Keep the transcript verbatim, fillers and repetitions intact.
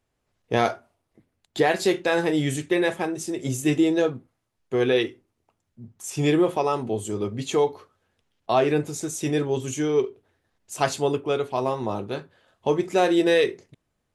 Ya gerçekten hani Yüzüklerin Efendisi'ni izlediğimde böyle sinirimi falan bozuyordu. Birçok ayrıntısı sinir bozucu saçmalıkları falan vardı. Hobbitler yine